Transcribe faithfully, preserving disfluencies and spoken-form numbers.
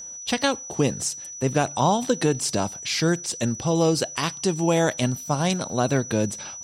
Check out Quince. They've got all the good stuff, shirts and polos, activewear, and fine leather goods,